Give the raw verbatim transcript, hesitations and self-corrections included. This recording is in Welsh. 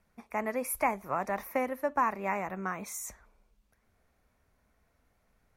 gan yr Eisteddfod ar ffurf y bariau ar y maes.